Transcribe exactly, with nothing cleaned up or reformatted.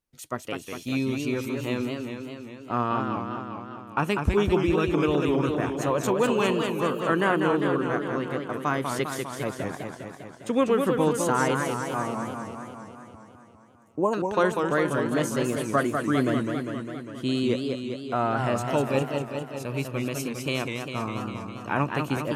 expect a huge year from him. Um, I think Puig will be like a middle of the order back, so it's a win-win, for, or not a middle of the order back, but like a, a five six six type back. It's a win-win for both sides. Um, One of the players the Braves are missing is Freddie Freeman. He uh, has COVID, so he's been missing camp. Um, I don't think he's